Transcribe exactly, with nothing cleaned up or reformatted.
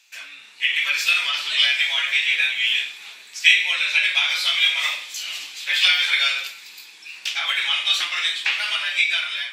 ఎట్టి పరిస్థితుల్లో master plan ని మోడిఫై చేయడానికి వీల్లేదు. స్టేక్ హోల్డర్స్ అంటే భాగస్వాములు మనం, స్పెషల్ ఆఫీసర్ కాదు కాబట్టి మనతో సంప్రదించుకుంటా మన అంగీకారం లేక